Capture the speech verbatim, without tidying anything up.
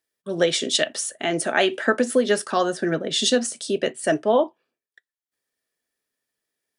relationships. And so I purposely just call this one relationships to keep it simple.